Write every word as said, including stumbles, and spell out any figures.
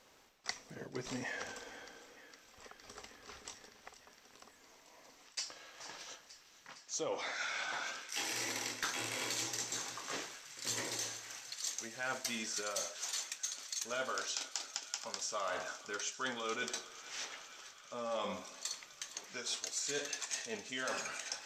Bear with me. So, we have these uh, levers on the side. They're spring loaded. Um, this will sit in here.